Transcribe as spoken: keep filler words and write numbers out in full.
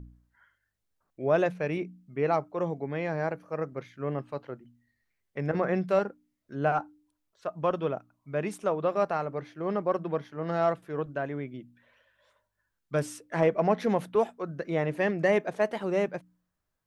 ولا فريق بيلعب كرة هجومية هيعرف يخرج برشلونة الفترة دي. انما انتر لا، ص- برضو لا. باريس لو ضغط على برشلونة برضو برشلونة هيعرف يرد عليه ويجيب. بس هيبقى ماتش مفتوح قد... يعني فاهم، ده هيبقى فاتح وده هيبقى